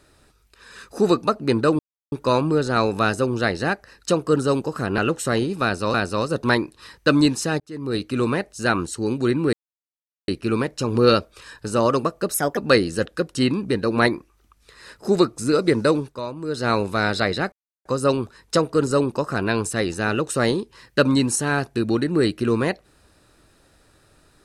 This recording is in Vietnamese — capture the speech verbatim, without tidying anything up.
Khu vực Bắc Biển Đông có mưa rào và dông rải rác, trong cơn dông có khả năng lốc xoáy và gió và gió giật mạnh, tầm nhìn xa trên mười ki lô mét, giảm xuống bốn đến mười ki lô mét trong mưa, gió Đông Bắc cấp sáu, cấp bảy, giật cấp chín, biển động mạnh. Khu vực giữa Biển Đông có mưa rào và rải rác, có dông, trong cơn dông có khả năng xảy ra lốc xoáy, tầm nhìn xa từ bốn đến mười ki lô mét.